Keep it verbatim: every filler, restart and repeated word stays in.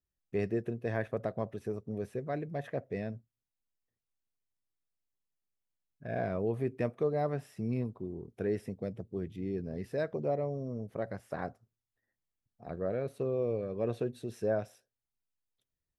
Perder trinta reais pra estar com uma princesa com você vale mais que a pena. É, houve tempo que eu ganhava cinco, três e cinquenta por dia, né? Isso é quando eu era um fracassado. Agora eu sou, agora eu sou de sucesso.